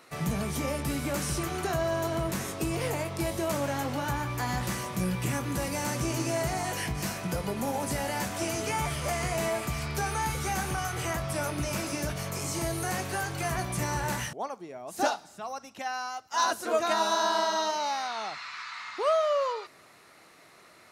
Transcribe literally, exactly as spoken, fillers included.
너의 그 욕심도 이해할게 돌아와 널 감당하기에 너무 모자랐기에 떠나야만 했던 이유 이젠 알 것 같아 워너비요 사 사와디캅 아스로캅